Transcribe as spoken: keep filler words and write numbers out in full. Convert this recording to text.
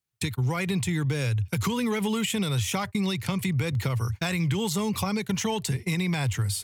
Tick right into your bed. A cooling revolution and a shockingly comfy bed cover, adding dual zone climate control to any mattress.